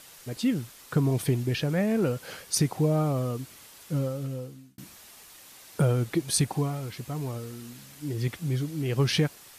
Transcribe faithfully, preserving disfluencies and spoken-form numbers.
Mathilde, comment on fait une béchamel, c'est quoi, euh, euh, euh, c'est quoi, je sais pas moi, mes, mes, mes recherches